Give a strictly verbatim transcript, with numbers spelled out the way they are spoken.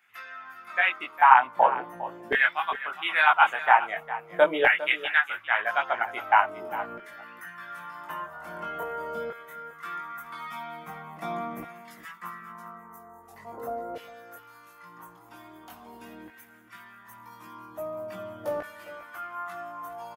ได้ติดตามผลโดยเฉพาะกับคนที่ได้รับอัศจรรย์เนี่ยก็มีหลายเคสที่น่าสนใจแล้วก็กำลังติดตามติดตาม